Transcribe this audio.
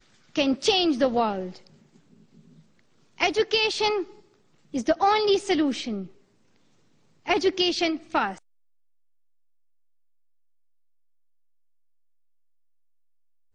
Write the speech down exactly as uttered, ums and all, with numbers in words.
can change the world. Education is the only solution. Education first.